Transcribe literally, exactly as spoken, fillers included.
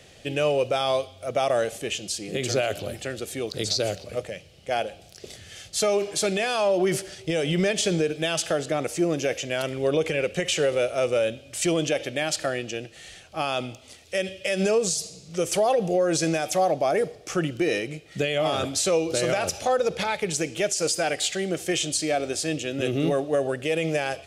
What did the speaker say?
to know about, about our efficiency in, exactly. terms of, in terms of fuel consumption. Exactly. Okay, got it. So, so now we've, you know, you mentioned that NASCAR's gone to fuel injection now, and we're looking at a picture of a, of a fuel-injected NASCAR engine. Um, and, and those, the throttle bores in that throttle body are pretty big. They are. Um, so, they so that's are. part of the package that gets us that extreme efficiency out of this engine, that mm-hmm. where, where we're getting that,